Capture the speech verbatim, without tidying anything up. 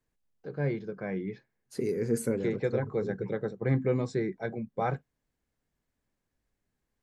Toca ir, toca ir. Sí, es extraño ¿Qué, lo qué que otra pasó con cosa? ¿Qué otra cosa? Por ejemplo, no sé, algún parque.